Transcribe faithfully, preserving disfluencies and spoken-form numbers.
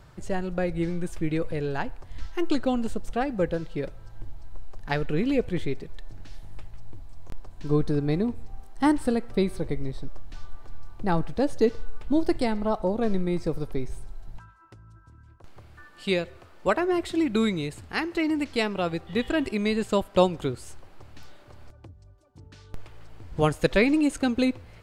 my channel by giving this video a like and click on the subscribe button here. I would really appreciate it. Go to the menu and select face recognition. Now to test it, move the camera over an image of the face. Here, what I'm actually doing is I'm training the camera with different images of Tom Cruise. Once the training is complete,